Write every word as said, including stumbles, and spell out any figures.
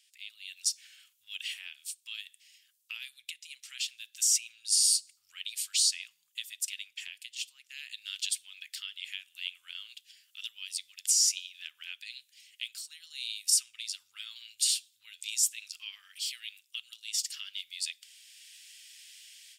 aliens would have. But I would get the impression that this seems ready for sale if it's getting packaged like that and not just one that Kanye had laying around. Otherwise, you wouldn't see that wrapping. And clearly, somebody's around where these things are hearing unreleased Kanye music.